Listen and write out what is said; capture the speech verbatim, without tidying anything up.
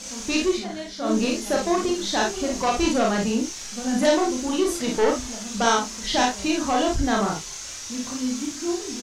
পিটিশনের সঙ্গে supporting সাক্ষ্যের copy জমা দিন, যেমন পুলিশ রিপোর্ট বা সাক্ষীর হলফনামা।